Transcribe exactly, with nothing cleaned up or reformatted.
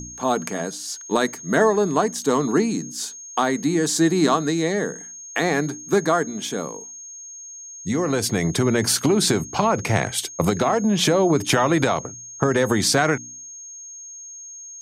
Podcasts like Marilyn Lightstone Reads, Idea City on the Air, and The Garden Show. You're listening to an exclusive podcast of The Garden Show with Charlie Dobbin, heard every Saturday.